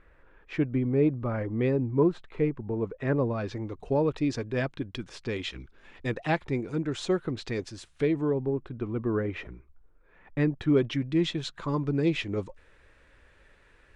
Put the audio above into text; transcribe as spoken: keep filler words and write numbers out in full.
should be made by men most capable of analyzing the qualities adapted to the station and acting under circumstances favorable to deliberation, and to a judicious combination of